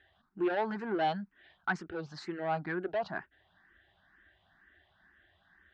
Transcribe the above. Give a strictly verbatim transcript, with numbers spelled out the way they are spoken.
We all live and learn. I suppose the sooner I go, the better."